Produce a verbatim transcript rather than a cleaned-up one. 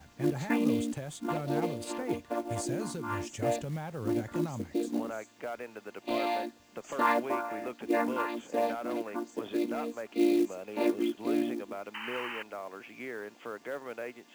and to have those tests done out of state. He says it was just a matter of economics. When I got into the department, the first week we looked at the books, and not only was it not making any money, it was losing about a million dollars a year. And for a government agency